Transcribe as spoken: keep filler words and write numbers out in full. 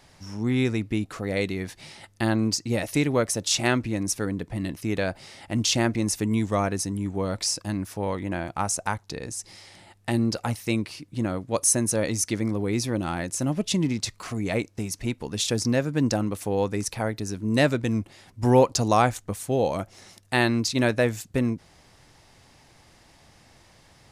really be creative. And yeah, TheatreWorks are champions for independent theatre and champions for new writers and new works and for, you know, us actors. And I think, you know, what Senza is giving Louisa and I, it's an opportunity to create these people. This show's never been done before. These characters have never been brought to life before. And, you know, they've been